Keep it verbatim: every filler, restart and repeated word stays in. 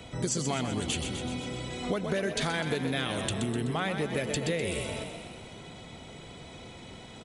This is Lionel Richie. What better time than now to be reminded that today